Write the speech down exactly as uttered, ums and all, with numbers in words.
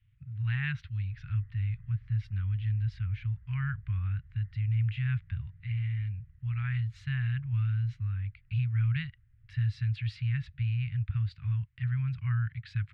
last week's update with this No Agenda Social art bot that dude named Jeff built. And what I had said was, like, he wrote it to censor C S B and post all everyone's art except for